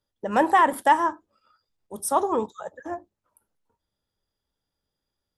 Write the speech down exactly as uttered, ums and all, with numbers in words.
لما انت عرفتها واتصدمت وقتها.